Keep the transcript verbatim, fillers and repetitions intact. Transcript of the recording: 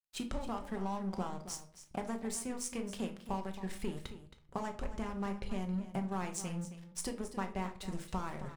She pulled off her long gloves and let her sealskin cape fall at her feet, while I put down my pen and, rising, stood with my back to the fire.